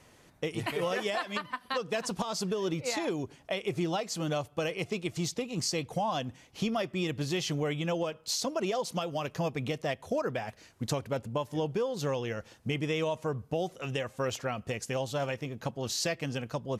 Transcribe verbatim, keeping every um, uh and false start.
Well, yeah, I mean, look, that's a possibility, too, yeah. if he likes him enough. But I think if he's thinking Saquon, he might be in a position where, you know what, somebody else might want to come up and get that quarterback. We talked about the Buffalo Bills earlier. Maybe they offer both of their first-round picks. They also have, I think, a couple of seconds and a couple of